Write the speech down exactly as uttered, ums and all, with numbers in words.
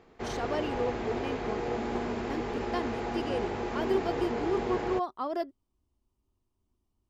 shower ಇರೋ ಕೋಣೆಲ್ ಕೊಟ್ರು ಅಂತ ನನ್ ಪಿತ್ತ ನೆತ್ತಿಗೇರಿ ಅದ್ರ ಬಗ್ಗೆ ದೂರ್ ಕೊಟ್ರು ಅವ್ರದ್